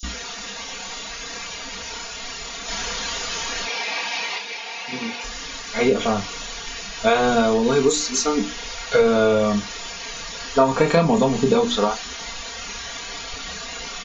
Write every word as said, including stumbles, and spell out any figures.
إمم، حقيقة فعلًا. آآ والله بُص مثلًا آآ لأ هو كده، كده الموضوع مفيد أوي بصراحة.